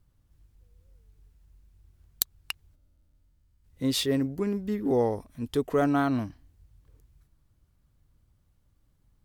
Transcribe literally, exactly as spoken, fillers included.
Nhyiren bun bi wɔ ntokura no ano.